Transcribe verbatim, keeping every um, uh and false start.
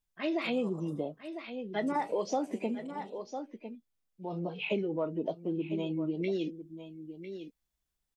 عايزه حاجه جديده. فانا وصلت كمان. والله حلو برضو الاكل اللبناني جميل.